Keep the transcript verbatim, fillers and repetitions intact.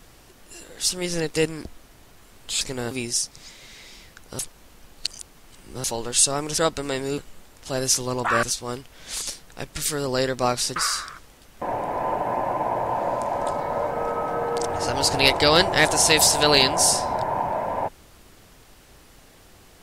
For some reason it didn't. Just gonna these uh, the folder. So I'm gonna throw up in my movie. Play this a little bit. This one. I prefer the later boxes. So I'm just gonna get going. I have to save civilians.